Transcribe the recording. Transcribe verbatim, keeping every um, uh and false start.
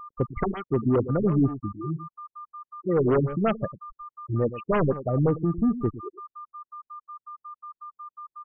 but the church will be of no use to you. They are worth nothing, and they have shown it by making peace with you.